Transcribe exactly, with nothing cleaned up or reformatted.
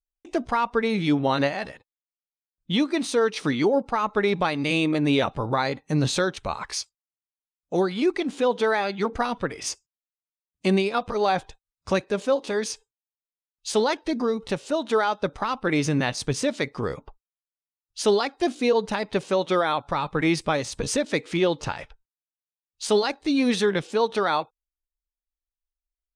the property you want to edit. You can search for your property by name in the upper right in the search box. Or you can filter out your properties. In the upper left, click the filters. Select the group to filter out the properties in that specific group. Select the field type to filter out properties by a specific field type. Select the user to filter out